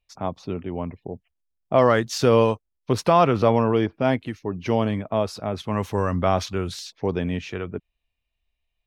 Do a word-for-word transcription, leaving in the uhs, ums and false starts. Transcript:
Absolutely wonderful. All right. So for starters, I want to really thank you for joining us as one of our ambassadors for the initiative.